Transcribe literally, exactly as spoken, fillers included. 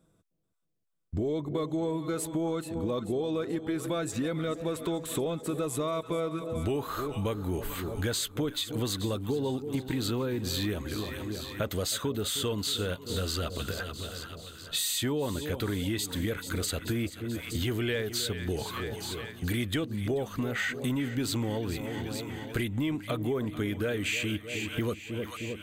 Бог богов Господь, глагола и призвать землю от восток солнца до запада. Бог богов Господь возглаголал и призывает землю от восхода солнца до запада. С Сиона, который есть верх красоты, является Бог. Грядет Бог наш, и не в безмолвии. Пред Ним огонь поедающий, и вот